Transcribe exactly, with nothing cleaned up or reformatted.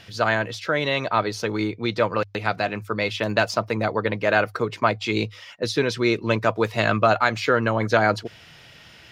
Zion is training. Obviously, we we don't really have that information. That's something that we're going to get out of Coach Mike G as soon as we link up with him. But I'm sure knowing Zion's